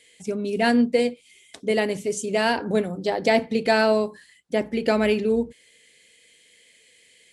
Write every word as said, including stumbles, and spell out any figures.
migrante, de la necesidad, bueno, ya, ya ha explicado, ya ha explicado Mariluz,